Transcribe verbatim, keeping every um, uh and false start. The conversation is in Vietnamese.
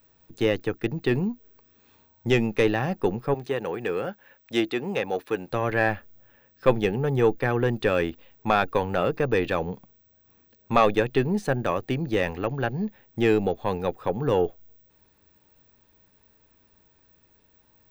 che cho kín trứng. Nhưng cây lá cũng không che nổi nữa, vì trứng ngày một phình to ra. Không những nó nhô cao lên trời, mà còn nở cả bề rộng. Màu vỏ trứng xanh đỏ tím vàng lóng lánh như một hòn ngọc khổng lồ.